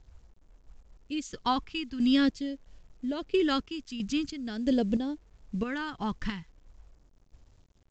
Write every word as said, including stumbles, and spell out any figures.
इस औखी दुनिया च लौह्की लौह्की चीजें च नंद लब्भना बड़ा औखा ऐ।